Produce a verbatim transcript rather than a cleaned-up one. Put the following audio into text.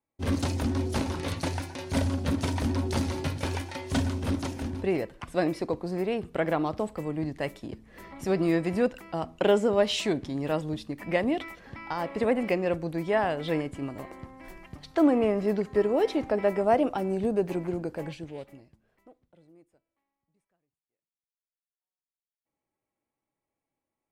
Привет, с вами «Все как у зверей», программа о том, в кого люди такие. Сегодня ее ведет а, розовощекий неразлучник Гомер, а переводить Гомера буду я, Женя Тимонова. Что мы имеем в виду в первую очередь, когда говорим, они любят друг друга как животные? Ну, разумеется,